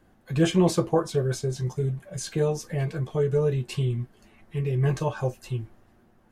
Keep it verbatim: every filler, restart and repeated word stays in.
Additional support services include a skills and employability team and a mental health team.